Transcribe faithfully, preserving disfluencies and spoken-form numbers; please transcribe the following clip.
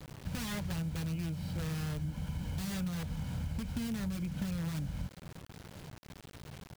five, I'm going to use, um, I don't know, fifteen or maybe twenty-one.